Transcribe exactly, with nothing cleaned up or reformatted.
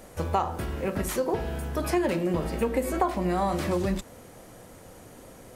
썼다 이렇게 쓰고 또 책을 읽는 거지. 이렇게 쓰다 보면 결국엔